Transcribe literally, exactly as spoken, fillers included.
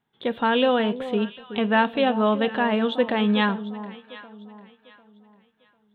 Κεφάλαιο έξι, εδάφια δώδεκα έως δεκαεννιά.